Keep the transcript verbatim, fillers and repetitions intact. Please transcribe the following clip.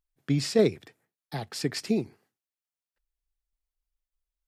Be saved. Acts sixteen.